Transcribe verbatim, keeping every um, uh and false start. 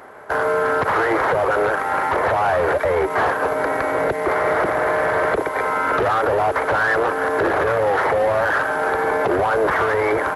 three seven five eight. Ground elapsed time zero four one three.